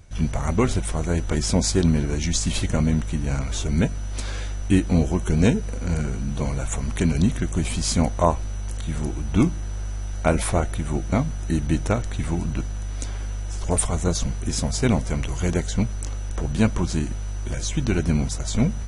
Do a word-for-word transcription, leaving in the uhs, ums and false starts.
C'est une parabole, cette phrase-là n'est pas essentielle, mais elle va justifier quand même qu'il y a un sommet. Et on reconnaît, euh, dans la forme canonique, le coefficient A qui vaut deux, alpha qui vaut un et bêta qui vaut deux. Ces trois phrases-là sont essentielles en termes de rédaction pour bien poser la suite de la démonstration.